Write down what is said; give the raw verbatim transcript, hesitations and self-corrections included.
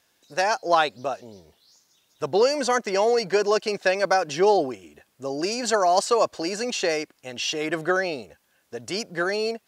that like button. The blooms aren't the only good-looking thing about jewelweed. The leaves are also a pleasing shape and shade of green. The deep green